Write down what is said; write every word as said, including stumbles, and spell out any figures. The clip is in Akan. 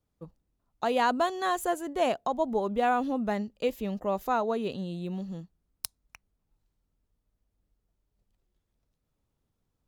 Ɔyɛ aban no asɛdze dɛ ɔbɔbɔ obiara ho ban efi nkorɔfo a wɔyɛ nyiyimu ho.